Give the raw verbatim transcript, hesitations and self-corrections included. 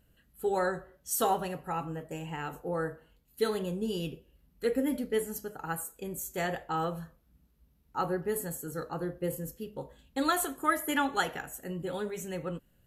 for solving a problem that they have or filling a need, they're going to do business with us instead of other businesses or other business people. Unless, of course, they don't like us. And the only reason they wouldn't